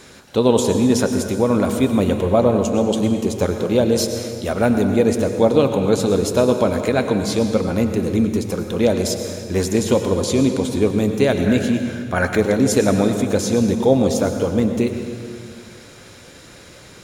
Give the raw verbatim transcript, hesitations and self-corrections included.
Todos los ediles atestiguaron la firma y aprobaron los nuevos límites territoriales y habrán de enviar este acuerdo al Congreso del Estado para que la Comisión Permanente de Límites Territoriales les dé su aprobación y posteriormente al INEGI para que realice la modificación de cómo está actualmente